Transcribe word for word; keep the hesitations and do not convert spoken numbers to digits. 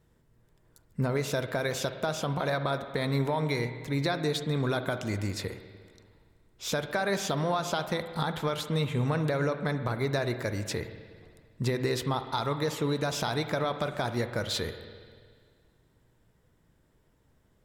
નવી સરકારે સત્તા સંભાળ્યા બાદ પેની વોંગે ત્રીજા દેશની મુલાકાત લીધી છે. સરકારે સમોઆ સાથે આઠ વર્ષની હ્યુમન ડેવલપમેન્ટ ભાગીદારી કરી છે, જે દેશમાં આરોગ્ય સુવિધા સારી કરવા પર કાર્ય કરશે.